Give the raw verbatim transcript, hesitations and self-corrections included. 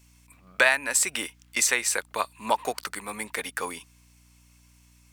ꯕꯦꯟ ꯑꯁꯤꯒꯤ ꯏꯁꯩ ꯁꯛꯄ ꯃꯀꯣꯛꯇꯨꯒꯤ ꯃꯃꯤꯡ ꯀꯔꯤ ꯀꯧꯏ?